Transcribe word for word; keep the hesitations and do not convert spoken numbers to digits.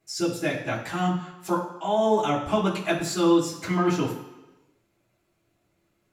substack dot com for all our public episodes, commercial